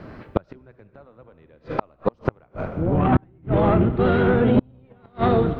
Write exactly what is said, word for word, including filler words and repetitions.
Va ser una cantada d'havaneres a la Costa Brava.